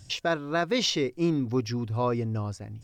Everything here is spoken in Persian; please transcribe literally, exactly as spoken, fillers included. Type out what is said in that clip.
و روش این وجودهای نازنین.